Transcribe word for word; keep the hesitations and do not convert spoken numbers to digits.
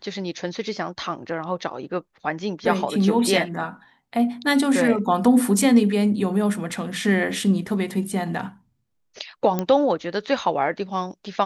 就是你纯粹只想躺着，然后找一个环境比较对，好的挺悠闲酒店。的。哎，那就是对。广东、福建那边有没有什么城市是你特别推荐的？广东我觉得最好玩的地方地方